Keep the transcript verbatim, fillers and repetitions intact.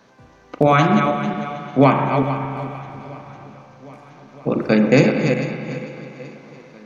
point one ผลเคยเตะ